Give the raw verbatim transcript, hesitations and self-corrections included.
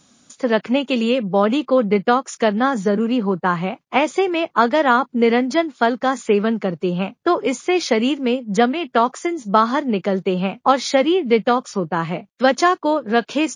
रखने के लिए बॉडी को डिटॉक्स करना जरूरी होता है। ऐसे में अगर आप निरंजन फल का सेवन करते हैं तो इससे शरीर में जमे टॉक्सिन्स बाहर निकलते हैं और शरीर डिटॉक्स होता है। त्वचा को रखे